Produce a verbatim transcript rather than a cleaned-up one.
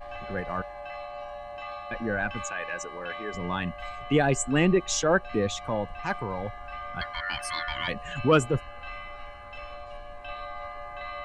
great art. At your appetite, as it were. Here's a line. The Icelandic shark dish called hakarl uh, was the